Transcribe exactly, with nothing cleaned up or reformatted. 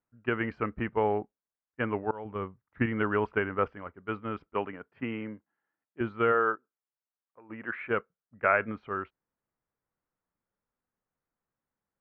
giving some people in the world of treating their real estate investing like a business, building a team. Is there a leadership guidance or